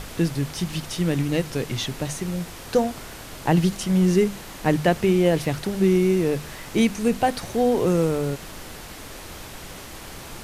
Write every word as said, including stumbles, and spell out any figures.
espèce de petite victime à lunettes, et je passais mon temps à le victimiser, à le taper, à le faire tomber, euh, et il pouvait pas trop... Euh,